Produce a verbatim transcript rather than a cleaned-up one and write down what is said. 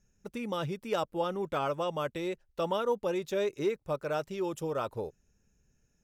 પૂરતી માહિતી આપવાનું ટાળવા માટે તમારો પરિચય એક ફકરાથી ઓછો રાખો.